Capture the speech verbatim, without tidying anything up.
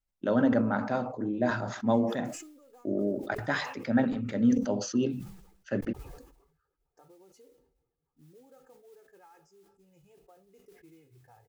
لو أنا جمعتها كلها في موقع وأتحت كمان إمكانية توصيل، فبالتالي